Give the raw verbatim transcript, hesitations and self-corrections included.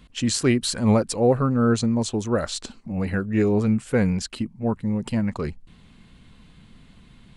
She sleeps and lets all her nerves and muscles rest. Only her gills and fins keep working mechanically.